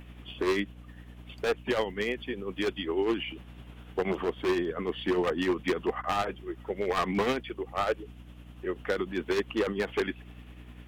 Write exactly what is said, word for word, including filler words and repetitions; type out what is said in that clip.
seis, especialmente no dia de hoje, como você anunciou aí o dia do rádio, e como um amante do rádio, eu quero dizer que a minha felicidade